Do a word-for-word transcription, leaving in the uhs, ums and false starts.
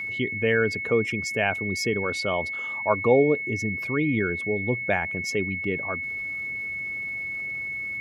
here, there as a coaching staff, and we say to ourselves, our goal is in three years, we'll look back and say we did our